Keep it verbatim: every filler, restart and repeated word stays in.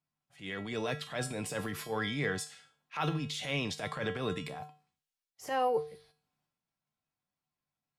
Here, we elect presidents every four years. How do we change that credibility gap? So